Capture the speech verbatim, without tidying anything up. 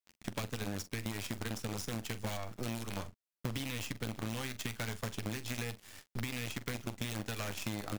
și poate ne sperie și vrem să lăsăm ceva în urmă. Bine și pentru noi, cei care facem legile, bine și pentru clientela și